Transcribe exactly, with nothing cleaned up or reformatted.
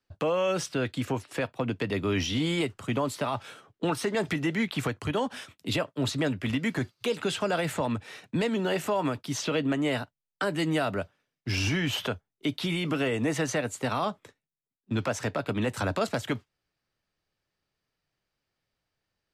poste, qu'il faut faire preuve de pédagogie, être prudent, et cetera. On le sait bien depuis le début qu'il faut être prudent. Et on sait bien depuis le début que quelle que soit la réforme, même une réforme qui serait de manière indéniable, juste, équilibrée, nécessaire, et cetera, ne passerait pas comme une lettre à la poste parce que